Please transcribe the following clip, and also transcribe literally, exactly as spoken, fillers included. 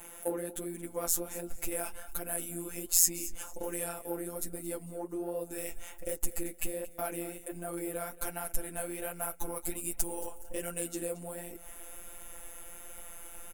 Uretwo Universal Healthcare kana U H C uria urihotithagia mundu wothe etikirike ari na wira kana atari na wira na akorwo akirigitwo. Ino ni njira imwe